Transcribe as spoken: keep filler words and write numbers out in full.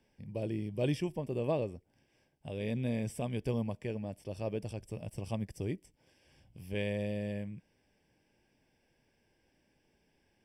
בא לי, בא לי שוב פעם את הדבר הזה. הרי אין סם יותר ממכר מהצלחה, בטח הצלחה מקצועית. ו...